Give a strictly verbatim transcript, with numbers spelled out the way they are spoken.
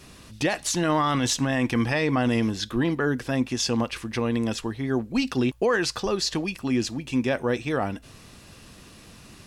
Debts no honest man can pay. My name is Greenberg. Thank you so much for joining us. We're here weekly, or as close to weekly as we can get right here on